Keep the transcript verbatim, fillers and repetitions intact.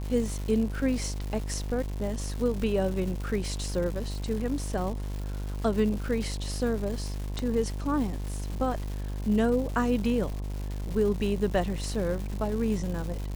His increased expertness will be of increased service to himself, of increased service to his clients, but no ideal will be the better served by reason of it.